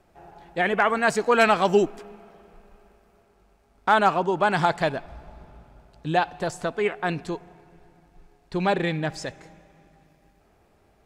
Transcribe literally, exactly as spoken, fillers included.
يعني بعض الناس يقول أنا غضوب، أنا غضوب، أنا هكذا. لا، تستطيع أن تمرن نفسك